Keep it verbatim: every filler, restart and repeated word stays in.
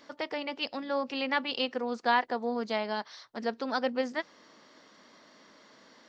होता है कहीं न कहीं उन लोगों के लिए ना भी एक रोज़गार का वो हो जाएगा। मतलब तुम अगर बिज़नेस